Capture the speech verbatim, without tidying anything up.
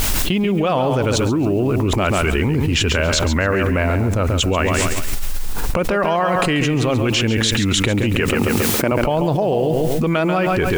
He knew well that as a rule it was not fitting that he should ask a married man without his wife. But there are occasions on which an excuse can be given, and upon the whole, the men liked it.